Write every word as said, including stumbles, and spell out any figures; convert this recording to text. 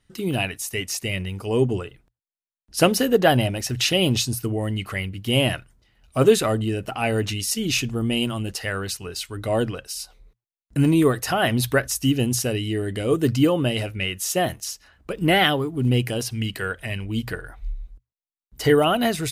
the United States' standing globally. Some say the dynamics have changed since the war in Ukraine began. Others argue that the I R G C should remain on the terrorist list regardless. In the New York Times, Bret Stephens said a year ago the deal may have made sense, but now it would make us meeker and weaker. Tehran has